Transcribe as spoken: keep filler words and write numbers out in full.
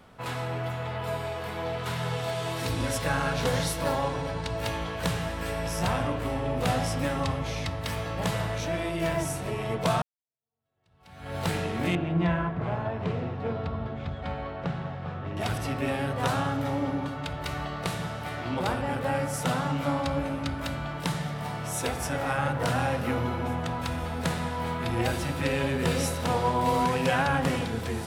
Neskážeš stôl, za ruku vezmeš, že jestli ты меня проведешь, я в тебе тону, благодать со мной, сердце отдаю, я теперь весь твой, я любит.